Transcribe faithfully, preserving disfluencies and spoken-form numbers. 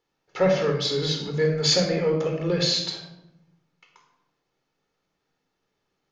Preferences within the semi-open list.